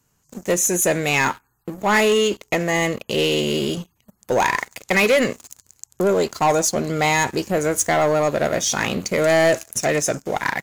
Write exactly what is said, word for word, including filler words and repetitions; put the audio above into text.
this is a matte white and then a black. And I didn't really call this one matte because it's got a little bit of a shine to it, so I just said black.